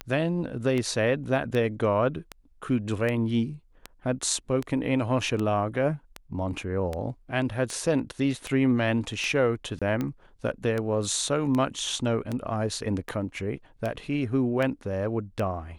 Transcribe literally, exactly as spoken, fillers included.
Then they said that their god, Cudraigny, had spoken in Hochelaga, Montreal, and had sent these three men to show to them that there was so much snow and ice in the country that he who went there would die.